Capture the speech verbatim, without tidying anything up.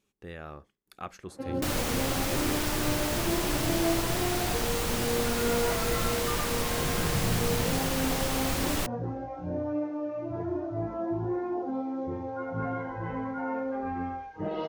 der Abschlusstechnik.